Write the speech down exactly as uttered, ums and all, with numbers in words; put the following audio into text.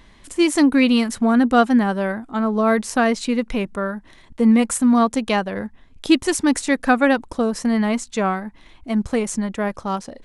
Put these ingredients one above another on a large sized sheet of paper, then mix them well together. Keep this mixture covered up close in a nice jar and place in a dry closet.